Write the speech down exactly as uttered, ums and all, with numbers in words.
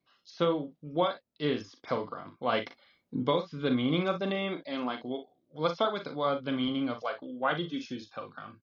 So what is pilgrim? Like, both the meaning of the name and like, well, let's start with the, well, the meaning of like, why did you choose pilgrim?